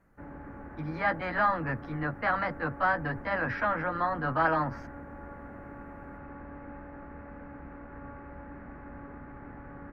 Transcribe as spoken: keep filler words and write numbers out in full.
Il y a des langues qui ne permettent pas de tels changements de valence.